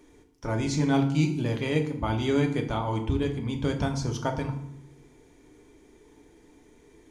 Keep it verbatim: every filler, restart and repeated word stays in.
Tradizionalki, legeek, balioek eta ohiturek mitoetan zeuzkaten.